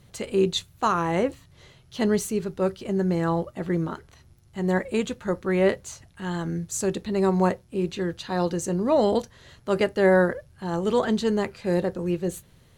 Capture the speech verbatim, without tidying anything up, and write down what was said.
to age five can receive a book in the mail every month. And they're age appropriate. Um, so depending on what age your child is enrolled, they'll get their uh, Little Engine That Could, I believe is